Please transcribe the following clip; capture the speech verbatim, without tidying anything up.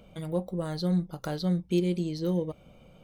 gw'okubanza paka haza omupiira erizooba.